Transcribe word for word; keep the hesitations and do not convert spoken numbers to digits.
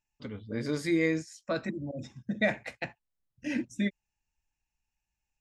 Eso sí es patrimonio de acá. Sí,